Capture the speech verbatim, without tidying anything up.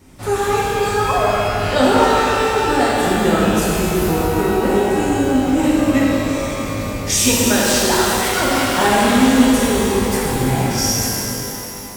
Schick mal Schlaf.